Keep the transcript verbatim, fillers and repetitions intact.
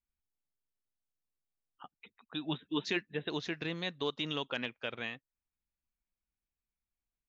क्योंकि उस उसी जैसे उसी ड्रीम में दो तीन लोग कनेक्ट कर रहे हैं।